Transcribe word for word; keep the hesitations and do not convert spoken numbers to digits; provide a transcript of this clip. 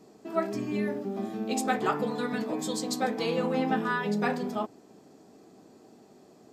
Een kwartier. Ik spuit lak onder mijn oksels, ik spuit deo in mijn haar, ik spuit een trap.